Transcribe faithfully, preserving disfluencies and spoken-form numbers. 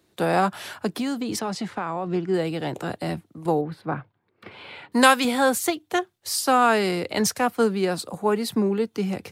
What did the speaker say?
større, og givetvis også i farver, hvilket jeg ikke erindrer, at vores var. Når vi havde set det, så øh, anskaffede vi os hurtigst muligt det her